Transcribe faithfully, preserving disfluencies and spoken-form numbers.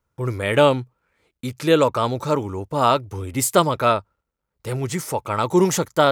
पूण मॅडम, इतल्या लोकांमुखार उलोवपाक भंय दिसता म्हाका. ते म्हजी फकाणां करूंक शकतात.